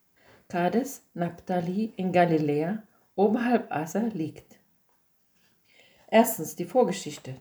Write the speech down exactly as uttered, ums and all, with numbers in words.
Kades Naphtali in Galiläa oberhalb Aser liegt. Erstens die Vorgeschichte.